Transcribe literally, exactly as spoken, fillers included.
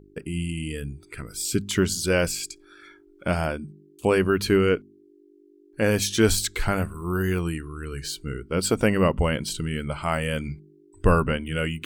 and kind of citrus zest uh, flavor to it. And it's just kind of really, really smooth. That's the thing about Blanton's to me in the high-end bourbon. You know, you